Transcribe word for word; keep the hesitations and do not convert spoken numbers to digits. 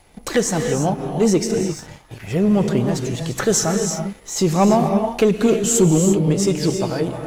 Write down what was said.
très simplement les extraire. Et puis je vais vous montrer une astuce qui est très simple, c'est vraiment quelques secondes, mais c'est toujours pareil,